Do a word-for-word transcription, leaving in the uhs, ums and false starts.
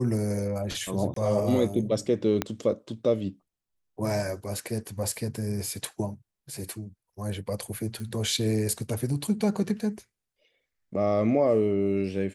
Le, ah, je faisais Ça a vraiment pas. été basket euh, toute, ta- toute ta vie. Ouais, basket, basket, euh, c'est tout, hein. C'est tout. Ouais, j'ai pas trop fait de trucs. Toi, je sais- Est-ce que t'as fait d'autres trucs, toi, à côté, peut-être? Bah, moi, euh, j'avais